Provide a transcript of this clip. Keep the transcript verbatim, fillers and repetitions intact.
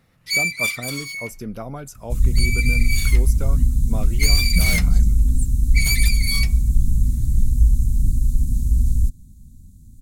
Stammt wahrscheinlich aus dem damals aufgegebenen Kloster Maria Dahlheim.